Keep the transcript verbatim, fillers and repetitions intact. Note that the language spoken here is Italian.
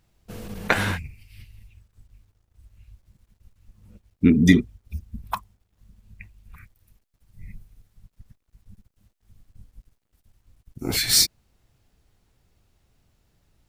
Di- sì, sì.